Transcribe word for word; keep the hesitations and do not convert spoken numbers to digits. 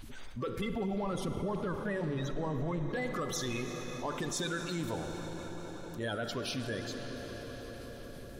But people who want to support their families or avoid bankruptcy are considered evil. Yeah, that's what she thinks.